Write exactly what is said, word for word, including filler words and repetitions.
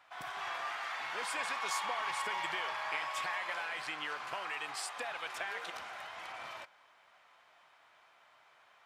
This isn't the smartest thing to do, antagonizing your opponent instead of attacking.